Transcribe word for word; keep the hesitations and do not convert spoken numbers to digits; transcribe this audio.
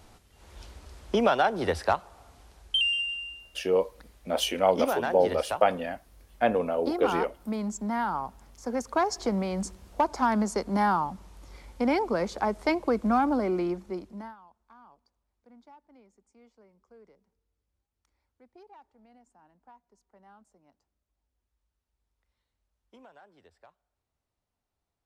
今何時ですか? Nacional de futbol d'Espanya en una ocasió. Ima means now. So his question means, what time is it now? In English, I think we'd normally leave the now out, but in Japanese it's usually included. Repeat after Minasan and practice pronouncing it. 今何時ですか?